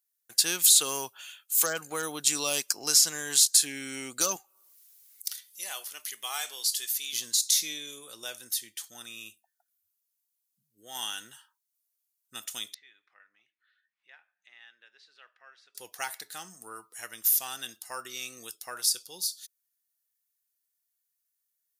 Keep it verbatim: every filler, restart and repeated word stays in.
So, Fred, where would you like listeners to go? Yeah, open up your Bibles to Ephesians two, eleven through twenty-one. Not twenty-two, pardon me. Yeah, and uh, this is our participle practicum. We're having fun and partying with participles.